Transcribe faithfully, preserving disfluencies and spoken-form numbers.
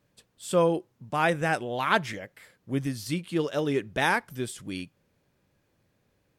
So by that logic, with Ezekiel Elliott back this week,